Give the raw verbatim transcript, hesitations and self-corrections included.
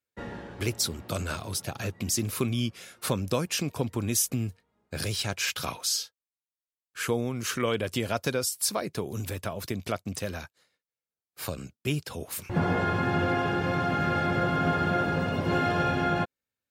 Blitz und Donner aus der Alpensinfonie vom deutschen Komponisten Richard Strauss. Schon schleudert die Ratte das zweite Unwetter auf den Plattenteller. Von Beethoven.